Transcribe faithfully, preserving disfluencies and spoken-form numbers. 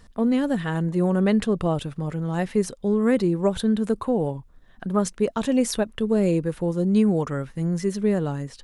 On the other hand, the ornamental part of modern life is already rotten to the core, and must be utterly swept away before the new order of things is realized.